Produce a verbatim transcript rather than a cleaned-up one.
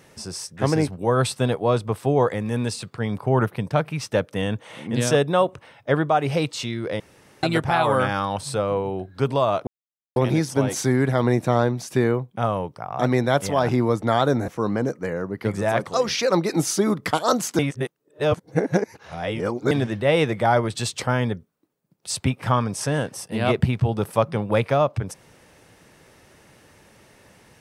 This is, this How many? is worse than it was before. And then the Supreme Court of Kentucky stepped in and yeah. said, nope, everybody hates you and in your power. power now, so good luck. Well, and he's been like, sued how many times, too? Oh, God. I mean, that's yeah. why he was not in there for a minute there, because exactly. it's like, oh, shit, I'm getting sued constantly. At the end of the day, the guy was just trying to speak common sense and yep. get people to fucking wake up and